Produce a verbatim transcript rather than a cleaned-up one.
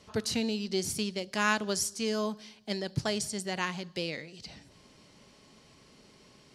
opportunity to see that God was still in the places that I had buried.